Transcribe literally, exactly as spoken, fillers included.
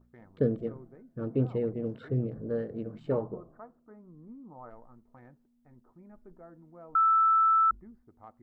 证件，然后并且有这种催眠的一种效果。